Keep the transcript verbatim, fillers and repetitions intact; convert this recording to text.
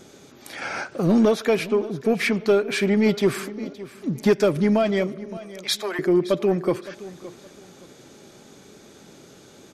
Ну, надо сказать, что, в общем-то, Шереметьев где-то вниманием историков и потомков